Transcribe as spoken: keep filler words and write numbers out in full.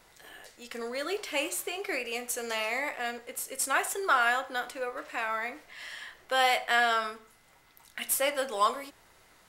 You can really taste the ingredients in there. Um, it's, it's nice and mild, not too overpowering. But um, I'd say the longer you